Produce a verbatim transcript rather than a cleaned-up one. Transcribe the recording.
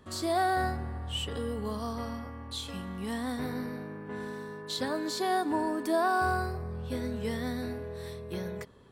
坚是我情愿，像谢幕的演员，眼看